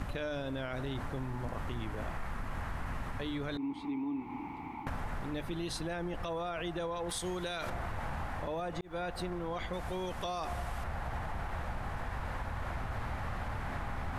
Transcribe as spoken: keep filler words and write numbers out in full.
كان عليكم رقيبا. أيها المسلمون، إن في الإسلام قواعد وأصولا وواجبات وحقوقا